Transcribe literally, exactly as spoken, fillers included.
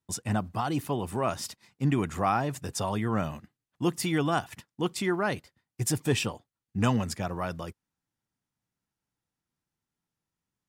and a body full of rust into a drive that's all your own. Look to your left. Look to your right. It's official. No one's got a ride like